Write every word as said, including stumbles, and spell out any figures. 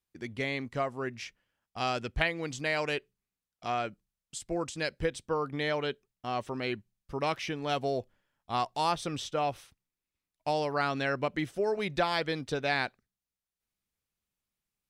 the game coverage. Uh, the Penguins nailed it. Uh, Sportsnet Pittsburgh nailed it uh, from a production level. Uh, awesome stuff all around there. But before we dive into that,